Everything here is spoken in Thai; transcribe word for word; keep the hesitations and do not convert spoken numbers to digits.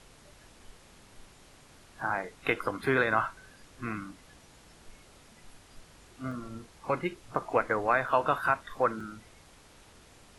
ใช่เก่งสมชื่อเลยเนาะอืมอืมคนที่ประกวดเดอะไวท์เขาก็คัดคน